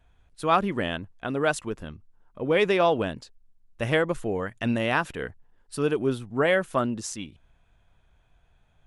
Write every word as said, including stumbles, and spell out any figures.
So out he ran, and the rest with him. Away they all went, the hare before, and they after, so that it was rare fun to see.